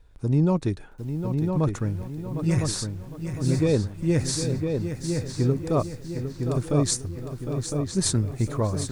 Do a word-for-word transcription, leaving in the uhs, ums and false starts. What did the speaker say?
Then he nodded, then he nodded, muttering, yes, yes, and again, yes, and again, yes. He looked up, he looked to face them. Listen, he cried.